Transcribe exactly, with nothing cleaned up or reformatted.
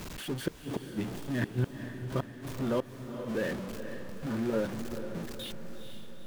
في الفيلم دي يعني اللي هو ده يعني